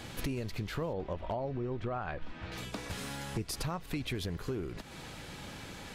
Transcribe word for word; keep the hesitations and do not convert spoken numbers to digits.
safety and control of all-wheel drive. Its top features include